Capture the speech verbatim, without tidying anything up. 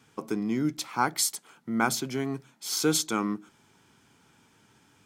the new text messaging system